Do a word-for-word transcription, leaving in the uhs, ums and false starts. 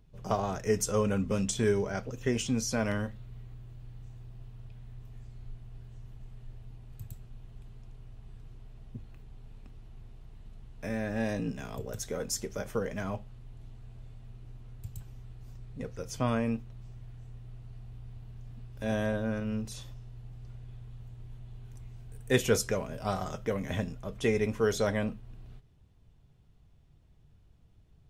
uh, its own Ubuntu Application Center. And no, let's go ahead and skip that for right now. Yep, that's fine. And it's just going uh, going ahead and updating for a second.